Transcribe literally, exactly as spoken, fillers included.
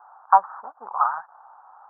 I see you are.